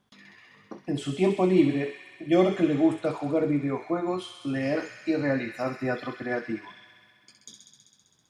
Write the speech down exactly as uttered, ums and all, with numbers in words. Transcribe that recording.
En su tiempo libre, York le gusta jugar videojuegos, leer y realizar teatro creativo.